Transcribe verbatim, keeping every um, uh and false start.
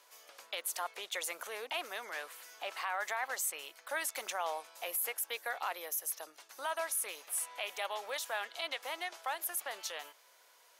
Its top features include a moonroof, a power driver's seat, cruise control, a six-speaker audio system, leather seats, a double wishbone independent front suspension,